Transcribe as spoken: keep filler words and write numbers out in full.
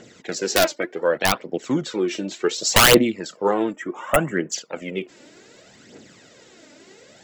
because this aspect of our adaptable food solutions for society has grown to hundreds of unique